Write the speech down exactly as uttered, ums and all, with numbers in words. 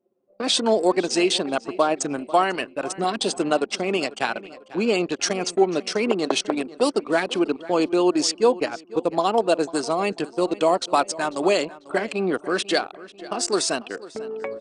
Professional organization that provides an environment that is not just another training academy. We aim to transform the training industry and fill the graduate employability skill gap with a model that is designed to fill the dark spots down the way, cracking your first job. Hustler Center.